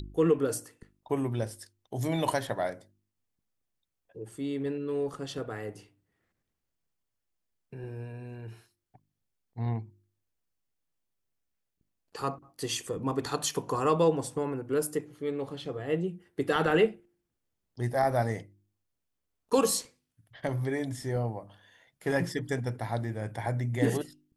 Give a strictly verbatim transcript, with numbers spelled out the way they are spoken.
كله بلاستيك. كله بلاستيك وفي منه خشب عادي. وفي منه خشب عادي. مم، امم بيتحطش في... ما بيتحطش في الكهرباء ومصنوع من البلاستيك وفي منه خشب عادي بيتقعد عليه. بيتقعد عليه. كرسي. برنس يابا. كده كسبت انت التحدي ده. التحدي الجاي بص،